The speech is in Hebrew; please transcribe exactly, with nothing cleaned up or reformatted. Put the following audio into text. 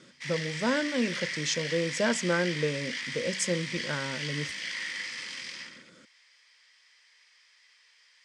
במובן ההלכתי שאומרים, זה הזמן בעצם